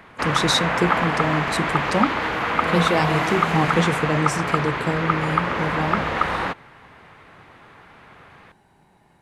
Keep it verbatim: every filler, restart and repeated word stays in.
Donc j'ai chanté pendant un petit peu de temps. Après j'ai arrêté. Bon, après j'ai fait la musique à l'école, mais voilà.